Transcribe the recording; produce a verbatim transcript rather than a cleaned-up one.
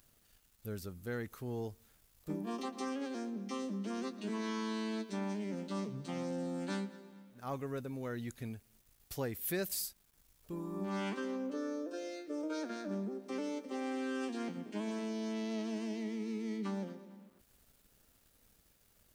There's a very cool algorithm where you can play fifths,